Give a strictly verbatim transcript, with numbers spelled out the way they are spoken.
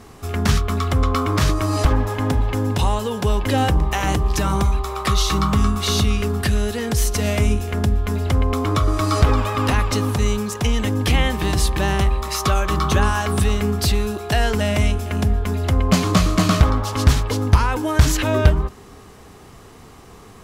Paula woke up at dawn, cause she knew she couldn't stay. Packed her things in a canvas bag, started driving to L A. I once heard